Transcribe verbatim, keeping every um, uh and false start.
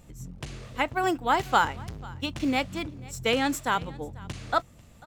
Hyperlink Wi-Fi. Get connected, stay unstoppable. Up